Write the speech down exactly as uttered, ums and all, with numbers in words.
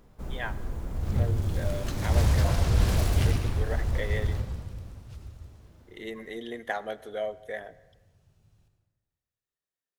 يعني عملت عملت شركة والراحت جاية لي، ايه ايه اللي انت عملته ده وبتاع.